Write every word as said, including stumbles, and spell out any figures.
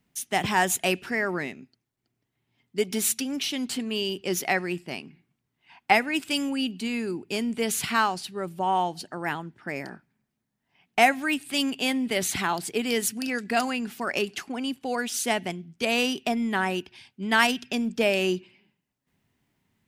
that has a prayer room. The distinction to me is everything. Everything we do in this house revolves around prayer. Everything in this house, it is, we are going for a twenty-four seven, day and night, night and day